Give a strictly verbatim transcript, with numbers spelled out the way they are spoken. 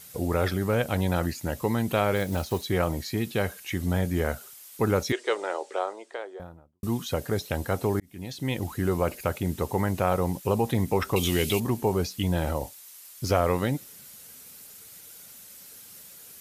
Úražlivé a nenávistné komentáre na sociálnych sieťach či v médiách. Podľa cirkevného právnika Jána Dudu sa kresťan katolík nesmie uchyľovať k takýmto komentárom, lebo tým poškodzuje dobrú povesť iného. Zároveň